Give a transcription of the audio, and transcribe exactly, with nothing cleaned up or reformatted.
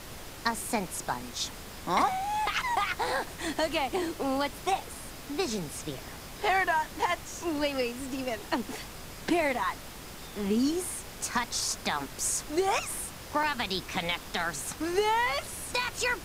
A scent sponge. Huh? Okay, what's this? Vision sphere. Peridot, that's... Wait, wait, Steven. Peridot. These? Touch stumps. This? Gravity connectors. This? That's your